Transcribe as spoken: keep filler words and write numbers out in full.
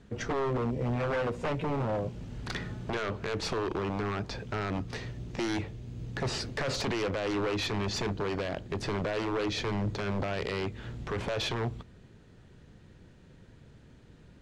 True in, in your way of thinking, or? No, absolutely not. Um, the cus- custody evaluation is simply that. It's an evaluation done by a professional.